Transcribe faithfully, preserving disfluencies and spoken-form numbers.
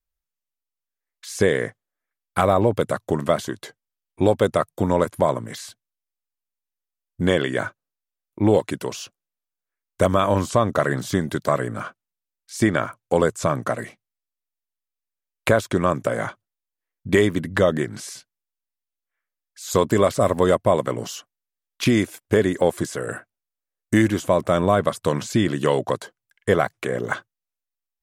C. Älä lopeta kun väsyt. Lopeta kun olet valmis. neljä. Luokitus. Tämä on sankarin syntytarina. Sinä olet sankari. Käskynantaja. David Goggins. Sotilasarvo ja palvelus. Chief Petty Officer. Yhdysvaltain laivaston SEAL-joukot eläkkeellä.